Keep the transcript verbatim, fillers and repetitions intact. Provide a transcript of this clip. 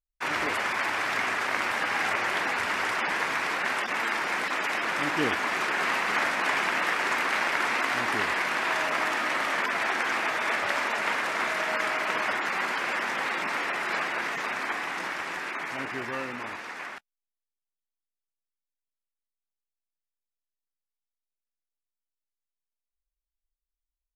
Thank you. Thank you. Thank you very much.